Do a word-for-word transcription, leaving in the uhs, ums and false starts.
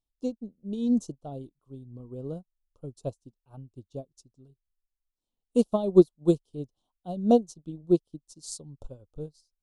Didn't mean to dye it green, Marilla, protested Anne dejectedly. If I was wicked, I meant to be wicked to some purpose.